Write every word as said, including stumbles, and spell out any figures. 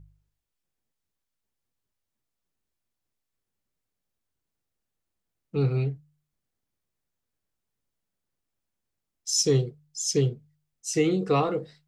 Uhum. Sim, sim. Sim, claro.